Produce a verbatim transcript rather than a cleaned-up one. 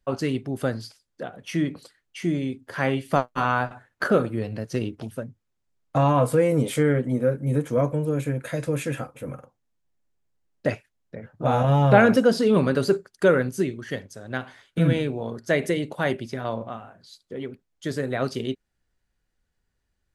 这一部分，呃，去去开发客源的这一部分。哦，所以你是你的你的主要工作是开拓市场是吗？对对啊、当然这哦，个是因为我们都是个人自由选择。那因为嗯我在这一块比较啊、呃有就是了解一